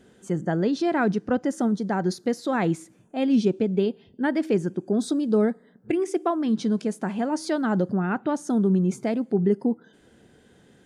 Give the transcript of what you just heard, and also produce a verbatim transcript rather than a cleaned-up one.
da Lei Geral de Proteção de Dados Pessoais, L G P D, na defesa do consumidor, principalmente no que está relacionado com a atuação do Ministério Público,